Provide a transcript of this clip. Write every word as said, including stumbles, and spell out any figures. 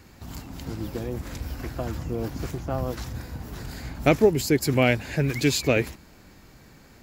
What are you getting besides the chicken salad? I'd probably stick to mine and just like